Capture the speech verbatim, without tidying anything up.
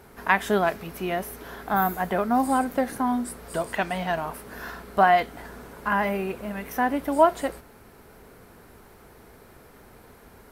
I actually like B T S. Um, I don't know a lot of their songs. Don't cut my head off. But I am excited to watch it.